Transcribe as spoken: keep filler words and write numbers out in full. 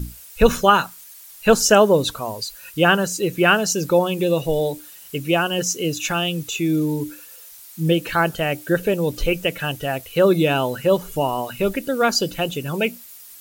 he'll flop. He'll sell those calls. Giannis, if Giannis is going to the hole, if Giannis is trying to make contact, Griffin will take the contact. He'll yell. He'll fall. He'll get the ref's attention. He'll make